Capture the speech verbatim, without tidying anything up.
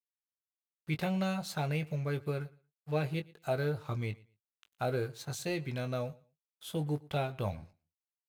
बिथांना सानै फंबायफोर वाहिद आरो हमीद आरो सासे बिनानाव शगुफ्ता दं।